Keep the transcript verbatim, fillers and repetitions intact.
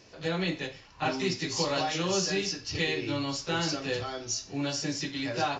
veramente artisti coraggiosi che nonostante una sensibilità